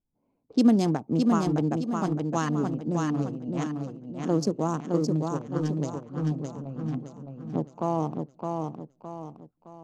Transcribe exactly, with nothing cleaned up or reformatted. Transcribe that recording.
ที่มันยังแบบมีความเป็นแบบความเป็นวานเป็นวานอะไรอย่างเงี้ยเรารู้สึกว่าเรารู้สึกว่าเรารู้สึกว่าแล้วก็แล้วก็แล้วก็แล้วก็